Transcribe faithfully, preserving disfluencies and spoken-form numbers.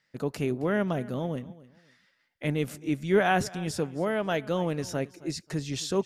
Like, okay, where am I going? And if if you're asking yourself, where am I going? It's like, it's because you're so